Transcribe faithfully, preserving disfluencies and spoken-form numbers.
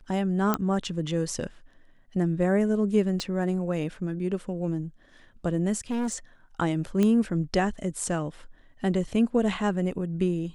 I am not much of a Joseph, and am very little given to running away from a beautiful woman, but in this case I am fleeing from death itself, and to think what a heaven it would be